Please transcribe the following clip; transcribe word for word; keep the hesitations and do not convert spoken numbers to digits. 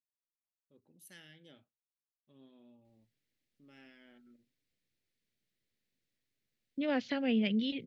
Ờ, cũng xa ấy nhở. Ờ, mà Nhưng mà sao mày lại nghĩ